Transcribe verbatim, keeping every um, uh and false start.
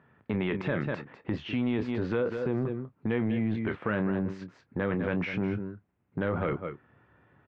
In the attempt, his genius deserts him, no muse befriends, no invention, no hope.